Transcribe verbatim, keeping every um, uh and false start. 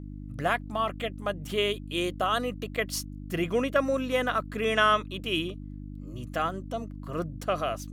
ब्ल्याक्मार्केट् मध्ये एतानि टिकेट्स् त्रिगुणितमूल्येन अक्रीणाम् इति नितान्तं क्रुद्धः अस्मि।